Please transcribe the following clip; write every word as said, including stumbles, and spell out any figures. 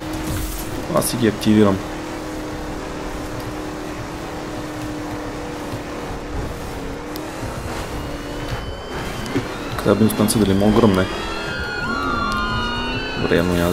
Аз си ги активирам. Къде бензиностанция, дали мога гръмне? Добре, но няма